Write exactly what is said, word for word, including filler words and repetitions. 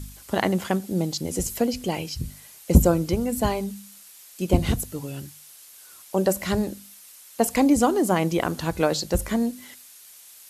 von einem fremden Menschen. Es ist völlig gleich. Es sollen Dinge sein, die dein Herz berühren. Und das kann, das kann die Sonne sein, die am Tag leuchtet. Das kann